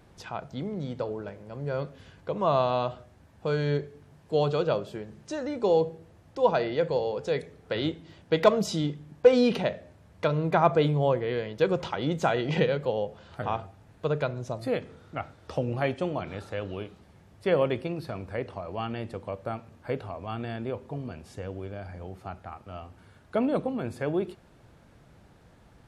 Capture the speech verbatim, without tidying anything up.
查點二到零咁樣，咁啊去過咗就算。即係呢個都係一個即係比比今次悲劇更加悲哀嘅一樣嘢，即係一個體制嘅一個嚇、啊、不得更新。即係嗱，同係中國人嘅社會，即係我哋經常睇台灣咧，就覺得喺台灣咧呢個公民社會咧係好發達啦。咁呢個公民社會